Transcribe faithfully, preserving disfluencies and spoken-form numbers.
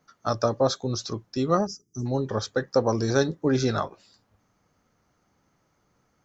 Etapes constructives amb un respecte pel disseny original.